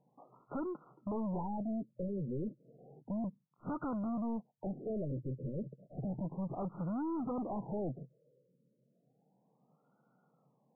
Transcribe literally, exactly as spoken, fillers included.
fünf Milliarden Euro, die Zuckerbude aus Irland gekauft. Das ist als Riesenerfolg